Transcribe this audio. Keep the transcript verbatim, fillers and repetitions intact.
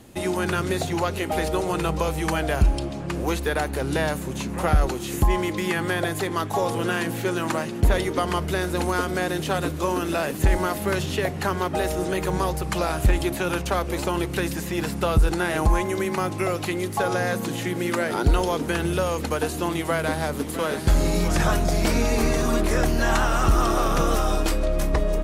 You and I miss you, I can't place no one above you, and I wish that I could laugh with you, cry with you. See me be a man and take my calls when I ain't feeling right. Tell you about my plans and where I'm at and try to go in life. Take my first check, count my blessings, make them multiply. Take you to the tropics, only place to see the stars at night. And when you meet my girl, can you tell her ass to treat me right? I know I've been loved, but it's only right I have it twice.